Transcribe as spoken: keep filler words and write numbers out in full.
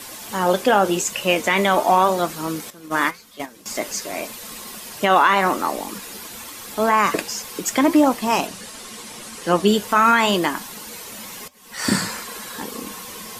Wow, look at all these kids. I know all of them from last year in sixth grade. Yo, I don't know them. Relax. It's gonna be okay. You'll be fine.